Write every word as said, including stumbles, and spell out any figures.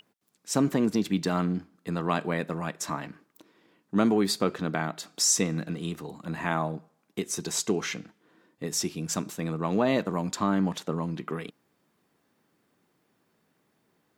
Some things need to be done in the right way at the right time. Remember, we've spoken about sin and evil and how it's a distortion. It's seeking something in the wrong way, at the wrong time, or to the wrong degree.